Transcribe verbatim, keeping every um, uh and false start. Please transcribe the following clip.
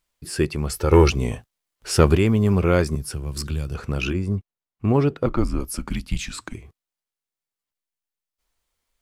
с этим осторожнее. Со временем разница во взглядах на жизнь может оказаться критической.